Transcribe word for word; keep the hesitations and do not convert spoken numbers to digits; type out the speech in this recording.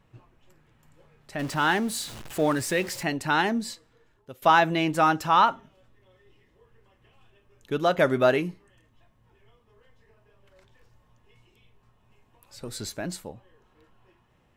ten times. Four and a six, ten times. The five names on top. Good luck, everybody. So suspenseful.